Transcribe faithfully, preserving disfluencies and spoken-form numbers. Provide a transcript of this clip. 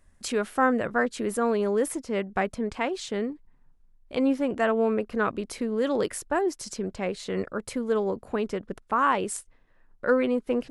to affirm that virtue is only elicited by temptation, and you think that a woman cannot be too little exposed to temptation or too little acquainted with vice or anything